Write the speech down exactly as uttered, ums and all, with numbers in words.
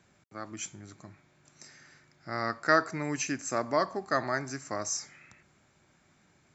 обычным языком. Как научить собаку команде фас?